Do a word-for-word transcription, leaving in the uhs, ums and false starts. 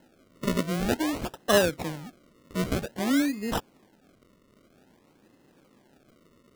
With the ribbons open, we have only this